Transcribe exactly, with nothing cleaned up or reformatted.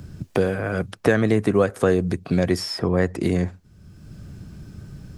ب- بتعمل ايه دلوقتي؟ طيب بتمارس هوايات ايه؟